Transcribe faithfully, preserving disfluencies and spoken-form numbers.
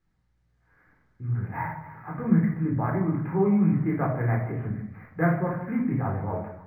You relax, automatically body will throw you in state of relaxation. That's what sleep is all about.